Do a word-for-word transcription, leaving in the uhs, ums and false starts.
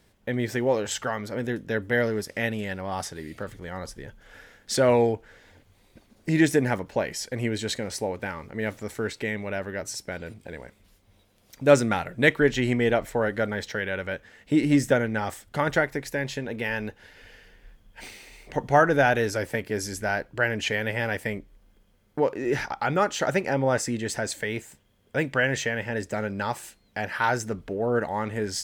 I mean, you think, well, there's scrums. I mean, there there barely was any animosity, to be perfectly honest with you. So he just didn't have a place, and he was just going to slow it down. I mean, after the first game, whatever, got suspended. Anyway, doesn't matter. Nick Ritchie, he made up for it, got a nice trade out of it. He He's done enough. Contract extension, again, p- part of that is, I think, is, is that Brandon Shanahan, I think, well, I'm not sure. I think M L S E just has faith. I think Brandon Shanahan has done enough and has the board on his